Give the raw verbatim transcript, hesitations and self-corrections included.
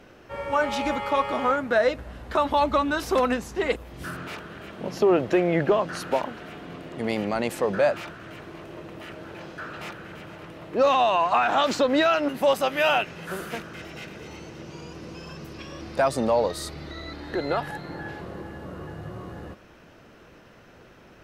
Why don't you give a cock a home, babe? Come honk on this horn instead. What sort of thing you got, Spot? You mean money for a bet? Yo, I have some yen for some yen. Thousand dollars. Good enough.